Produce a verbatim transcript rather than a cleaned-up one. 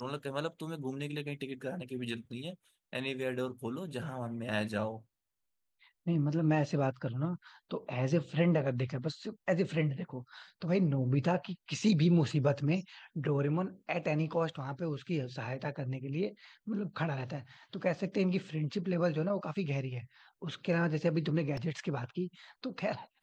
मतलब मतलब तुम्हें घूमने के लिए कहीं टिकट कराने की भी जरूरत नहीं है। एनी वेयर डोर खोलो, जहां मन में आ जाओ। नहीं मतलब मैं ऐसे बात करूँ ना, तो एज ए फ्रेंड अगर देखा, बस एज ए फ्रेंड देखो, तो भाई नोबिता की किसी भी मुसीबत में डोरेमोन एट एनी कॉस्ट वहां पे उसकी सहायता करने के लिए मतलब खड़ा रहता है। तो कह सकते हैं इनकी फ्रेंडशिप लेवल जो है ना वो काफी गहरी है। उसके अलावा जैसे अभी तुमने गैजेट्स की बात की, तो खैर